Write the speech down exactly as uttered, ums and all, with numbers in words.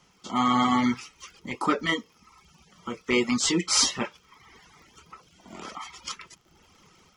um, equipment, like bathing suits. uh,